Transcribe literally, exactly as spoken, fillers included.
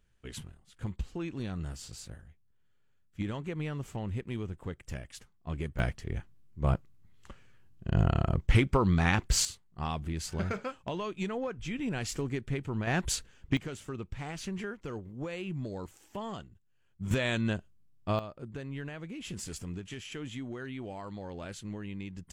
voicemails. Completely unnecessary. If you don't get me on the phone, hit me with a quick text. I'll get back to you. But uh, paper maps, obviously. Although, you know what? Judy and I still get paper maps because for the passenger, they're way more fun than uh, than your navigation system that just shows you where you are, more or less, and where you need to